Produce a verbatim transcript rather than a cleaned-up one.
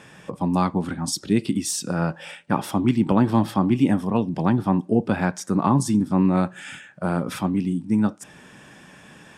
vandaag over gaan spreken, is uh, ja, familie, het belang van familie en vooral het belang van openheid ten aanzien van uh, uh, familie. Ik denk dat